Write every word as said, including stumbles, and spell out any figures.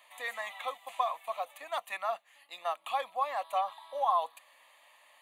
Tēnei kaupapa whakatena tena I ngā kaiwaiata o Aotearoa.